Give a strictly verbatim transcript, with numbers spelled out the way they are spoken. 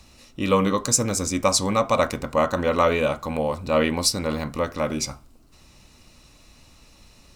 Y lo único que se necesita es una para que te pueda cambiar la vida, como ya vimos en el ejemplo de Clarisa.